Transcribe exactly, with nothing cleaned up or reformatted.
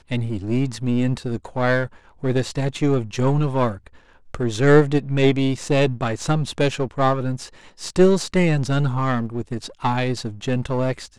And he leads me into the choir where the statue of Joan of Arc, preserved, it may be said, by some special providence, still stands unharmed with its eyes of gentle ecstasy.